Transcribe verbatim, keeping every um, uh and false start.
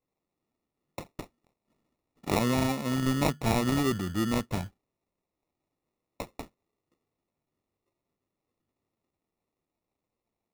Àwọn ẹni mẹ́ta rí òdòdó mẹ́ta.